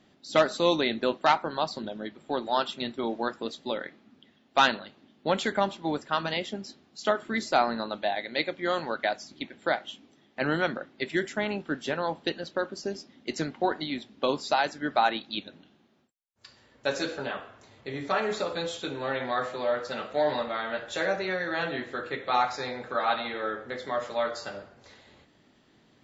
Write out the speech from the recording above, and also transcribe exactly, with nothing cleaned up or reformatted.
Start slowly and build proper muscle memory before launching into a worthless flurry. Finally, once you're comfortable with combinations, start freestyling on the bag and make up your own workouts to keep it fresh. And remember, if you're training for general fitness purposes, it's important to use both sides of your body evenly. That's it for now. If you find yourself interested in learning martial arts in a formal environment, check out the area around you for kickboxing, karate, or mixed martial arts center.